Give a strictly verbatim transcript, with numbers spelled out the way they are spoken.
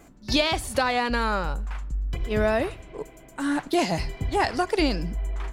Yes, Diana. Hero? Uh, yeah, yeah, lock it in.